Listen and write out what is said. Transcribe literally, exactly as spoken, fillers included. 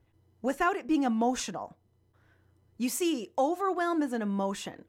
without it being emotional. You see, overwhelm is an emotion.